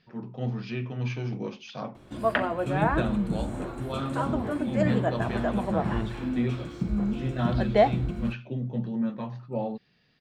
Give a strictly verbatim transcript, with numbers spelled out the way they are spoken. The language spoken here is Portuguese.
por convergir com os seus gostos, sabe? No 먹어보자. entanto, o handball 나도 그런 게 complementa, 리가 나보다 obviamente, a parte 먹어봐봐. desportiva, ginásio 어때? sim, mas como complemento ao futebol,